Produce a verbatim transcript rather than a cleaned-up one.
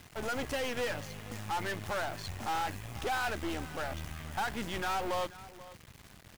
But let me tell you this, I'm impressed. I gotta be impressed. How could you not love